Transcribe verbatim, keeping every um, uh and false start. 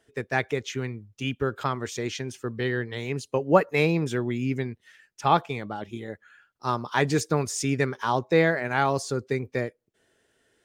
that that gets you in deeper conversations for bigger names. But what names are we even talking about here? Um, I just don't see them out there. And I also think that